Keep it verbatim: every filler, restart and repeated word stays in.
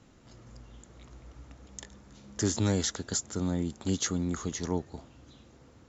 ты знаешь как остановить нечего нюхать руку